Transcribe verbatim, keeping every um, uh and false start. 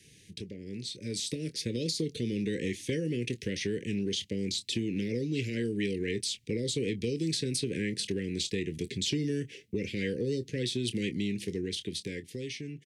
to bonds, as stocks have also come under a fair amount of pressure in response to not only higher real rates, but also a building sense of angst around the state of the consumer, what higher oil prices might mean for the risk of stagflation,